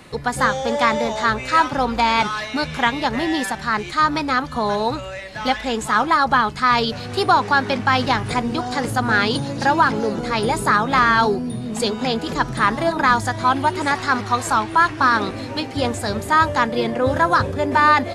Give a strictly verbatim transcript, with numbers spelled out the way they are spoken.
อุปสรรคเป็นการเดินทางข้ามพรมแดนเมื่อครั้งยังไม่มีสะพานข้ามแม่น้ำโขงและเพลงสาวลาวบ่าวไทยที่บอกความเป็นไปอย่างทันยุคทันสมัยระหว่างหนุ่มไทยและสาวลาวเสียงเพลงที่ขับขานเรื่องราวสะท้อนวัฒนธรรมของสองฝากฝั่งไม่เพียงเสริมสร้างการเรียนรู้ระหว่างเพื่อนบ้าน